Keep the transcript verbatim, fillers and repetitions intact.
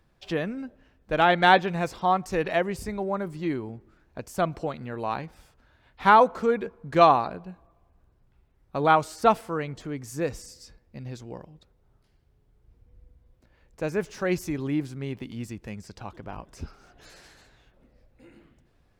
question that I imagine has haunted every single one of you at some point in your life. How could God allow suffering to exist in His world? It's as if Tracy leaves me the easy things to talk about.